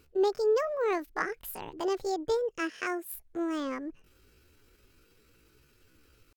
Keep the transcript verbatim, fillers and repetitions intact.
making no more of Boxer than if he had been a house lamb.